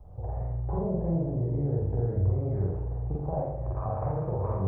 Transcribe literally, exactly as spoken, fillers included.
Putting things in your ear is very dangerous. Just like a pencil from